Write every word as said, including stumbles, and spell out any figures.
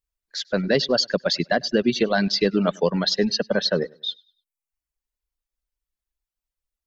Expandeix les capacitats de vigilància d'una forma sense precedents.